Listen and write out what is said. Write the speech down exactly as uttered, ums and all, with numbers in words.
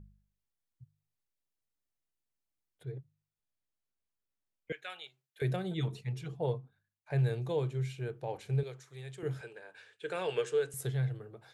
对。就是当你对，当你有钱之后，还能够就是保持那个初心，就是很难。就刚才我们说的慈善什么什么，